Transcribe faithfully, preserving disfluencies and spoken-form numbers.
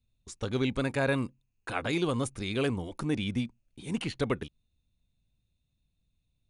പുസ്തക വിൽപ്പനക്കാരൻ കടയിൽ വന്ന സ്ത്രീകളെ നോക്കുന്ന രീതി എനിക്കിഷ്ടപ്പെട്ടില്ല.